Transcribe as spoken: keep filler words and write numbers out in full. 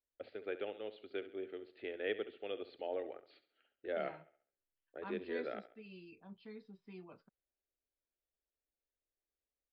Since I don't know specifically if it was T N A, but it's one of the smaller ones. Yeah, yeah. I did I'm hear that. To see, I'm curious to see what's